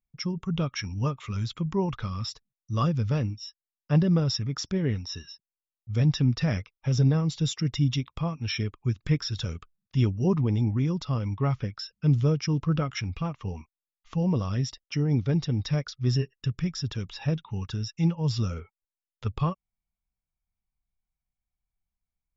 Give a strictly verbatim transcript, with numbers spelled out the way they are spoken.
virtual production workflows for broadcast, live events, and immersive experiences. Ventum Tech has announced a strategic partnership with Pixotope, the award-winning real-time graphics and virtual production platform, formalized during Ventum Tech's visit to Pixotope's headquarters in Oslo. The part